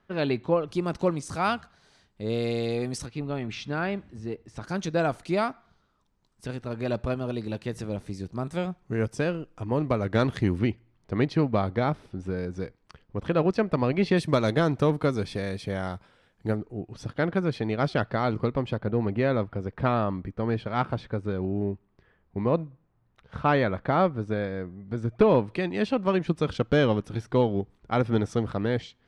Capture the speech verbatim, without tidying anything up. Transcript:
לי כל, כמעט כל משחק, משחקים גם עם שניים, זה שחקן שיודע להפקיע, צריך להתרגל לפרמייר ליג, לקצב ולפיזיות. מנטבר? הוא יוצר המון בלגן חיובי. תמיד שהוא באגף, זה, זה, הוא מתחיל לרוץ שם, אתה מרגיש שיש בלגן טוב כזה, ש, שה, גם, הוא, הוא שחקן כזה שנראה שהקהל, כל פעם שהכדור מגיע אליו, כזה קם, פתאום יש רחש כזה, הוא, הוא מאוד חי על הקו, וזה, וזה טוב. כן, יש עוד דברים שהוא צריך לשפר, אבל צריך לזכור, הוא א' בן עשרים וחמש,